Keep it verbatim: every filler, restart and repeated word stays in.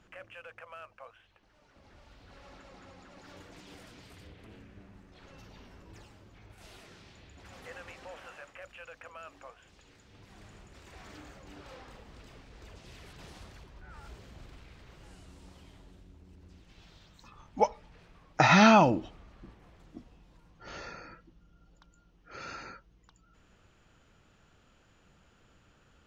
Capture the command post. Enemy forces have captured a command post. What? How?